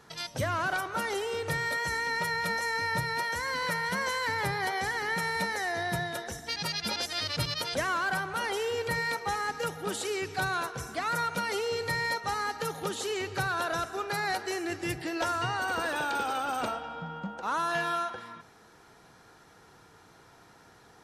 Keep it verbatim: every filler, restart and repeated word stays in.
ग्यारह महीने ग्यारह महीने बाद खुशी का ग्यारह महीने बाद खुशी का रब ने दिन दिखलाया। आया